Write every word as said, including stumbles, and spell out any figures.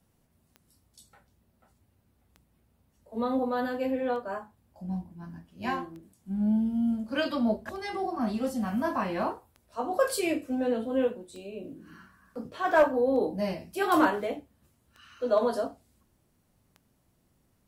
고만고만하게 흘러가. 고만고만하게요? 음. 음, 그래도 뭐 손해보거나 이러진 않나 봐요? 바보같이 불면 손해를 보지. 급하다고 네. 뛰어가면 안 돼. 또 넘어져.